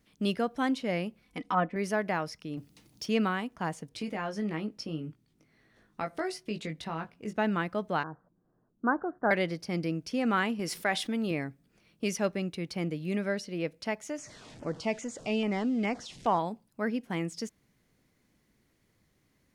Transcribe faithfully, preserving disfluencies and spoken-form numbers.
Nico Planche, and Audrey Zardowski, T M I Class of two thousand nineteen. Our first featured talk is by Michael Black. Michael started attending T M I his freshman year. He's hoping to attend the University of Texas or Texas A and M next fall, where he plans to